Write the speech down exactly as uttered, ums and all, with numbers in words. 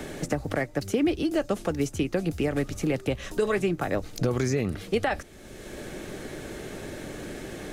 В гостях у проекта «В теме» и готов подвести итоги первой пятилетки. Добрый день, Павел. Добрый день. Итак,